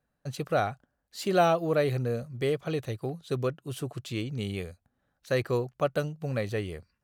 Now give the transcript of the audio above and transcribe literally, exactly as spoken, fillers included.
मानसिफ्रा सिला उरायहोनो बे फालिथायखौ जोबोद उसुखुथुयै नेयो, जायखौ 'पतंग' बुंनाय जायो।